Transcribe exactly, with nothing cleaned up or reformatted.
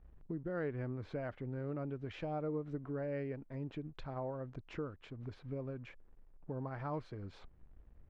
We buried him this afternoon under the shadow of the gray and ancient tower of the church of this village, where my house is.